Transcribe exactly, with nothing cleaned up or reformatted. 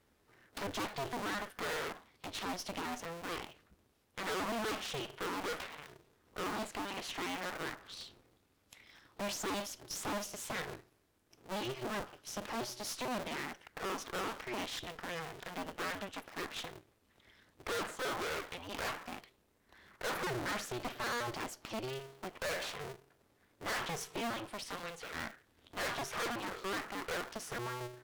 projected the word of God and chose to go his own way. And all we like sheep, all were always going astray in our hearts. We're slaves, slaves to sin. We who are supposed to steward the earth caused all creation to groan under the bondage of corruption. God saw that, and he acted. Often mercy defined as pity with action, not just feeling for someone's hurt, not just having your heart go out to someone,